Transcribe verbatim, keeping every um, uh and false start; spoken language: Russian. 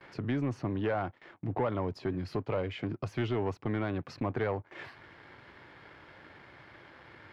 бизнесом. Я буквально вот сегодня с утра еще освежил воспоминания, посмотрел